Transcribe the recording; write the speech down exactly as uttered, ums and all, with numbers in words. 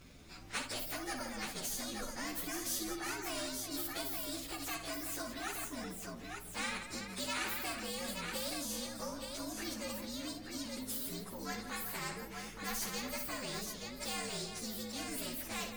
A questão da banana fechível, antes não tinha uma lei específica tratando sobre o assunto, tá? E graças a Deus, desde outubro de dois mil e vinte e cinco, o ano passado, nós tivemos essa lei, que é a lei quinze mil duzentos